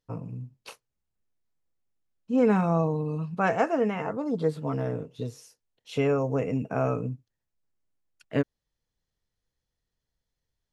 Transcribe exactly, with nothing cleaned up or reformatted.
Um, you know, but other than that, I really just want to just chill with and um